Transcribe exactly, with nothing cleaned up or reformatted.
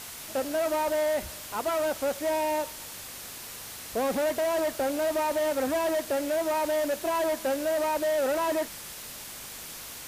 टन्नभावे अभवस्वस्य कोशेटाय टन्नभावे गृहाय टन्नभावे मित्राय टन्नभावे वृणाय